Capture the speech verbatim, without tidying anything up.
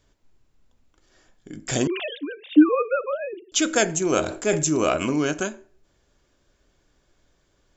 Конечно. Че, как дела? Как дела? Ну это...